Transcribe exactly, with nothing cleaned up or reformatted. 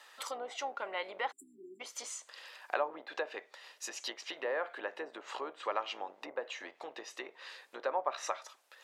D'autres notions comme la liberté et la justice. Alors oui, tout à fait. C'est ce qui explique d'ailleurs que la thèse de Freud soit largement débattue et contestée, notamment par Sartre.